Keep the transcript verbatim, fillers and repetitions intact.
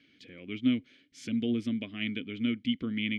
tale. There's no symbolism behind it. There's no deeper meaning.